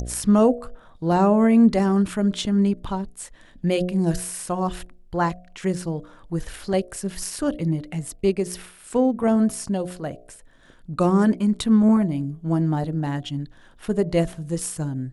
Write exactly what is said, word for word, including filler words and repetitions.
Smoke lowering down from chimney pots, making a soft black drizzle with flakes of soot in it as big as full-grown snowflakes, gone into mourning, one might imagine, for the death of the sun.